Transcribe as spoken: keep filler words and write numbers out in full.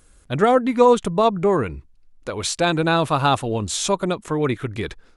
And round he goes to Bob Doran, that was standing out for half a one, sucking up for what he could get.